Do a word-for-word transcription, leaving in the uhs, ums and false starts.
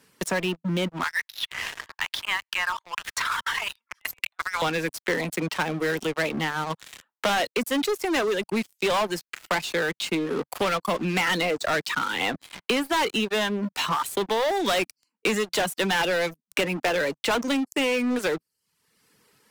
It's already mid-March. I can't get a hold of time. I think everyone is experiencing time weirdly right now. But it's interesting that we like we feel all this pressure to quote unquote manage our time. Is that even possible? Like, is it just a matter of getting better at juggling things, or